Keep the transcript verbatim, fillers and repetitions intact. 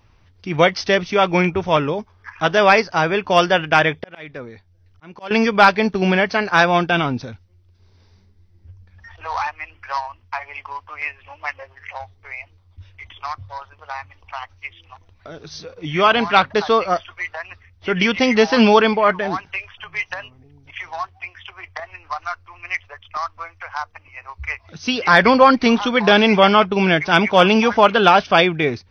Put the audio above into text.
कि what steps you are going to follow. Otherwise, I will call the director right away. I'm calling you back in two minutes and I want an answer. Hello, I'm in ground. I will go to his room and I will talk to him. It's not possible. I'm in practice now. Uh, so you are in practice, so uh, to be done, so do you think this is more important? If you want things to be done, if you want things to be done in one or two minutes, that's not going to happen here, okay? See, I don't want things to be done in one or two minutes. I'm calling you for the last five days.